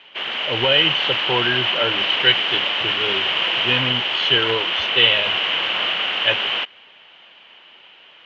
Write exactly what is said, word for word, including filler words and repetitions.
Away supporters are restricted to the Jimmy Cyril stand at the